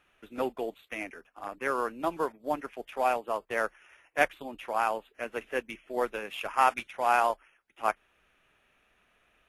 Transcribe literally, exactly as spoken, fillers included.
there's no gold standard. Uh, there are a number of wonderful trials out there, excellent trials. As I said before, the Shahabi trial, we talked